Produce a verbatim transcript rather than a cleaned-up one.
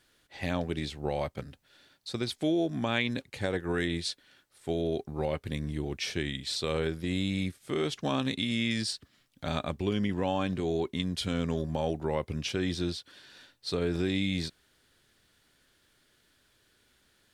how it is ripened. So there's four main categories for ripening your cheese. So the first one is uh, a bloomy rind or internal mold ripened cheeses. So these